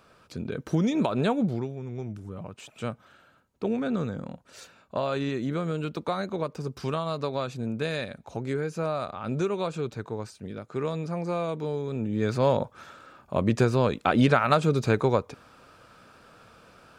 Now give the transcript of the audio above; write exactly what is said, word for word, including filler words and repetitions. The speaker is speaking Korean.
근데 본인 맞냐고 물어보는 건 뭐야. 진짜 똥매너네요. 아, 이, 이번 면접도 깡일 것 같아서 불안하다고 하시는데 거기 회사 안 들어가셔도 될 것 같습니다. 그런 상사분 위해서 어, 밑에서 아, 일 안 하셔도 될 것 같아요.